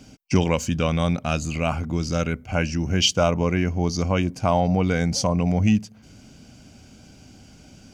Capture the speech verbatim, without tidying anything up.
جغرافیدانان از رهگذر پژوهش درباره حوزه‌های تعامل انسان و محیط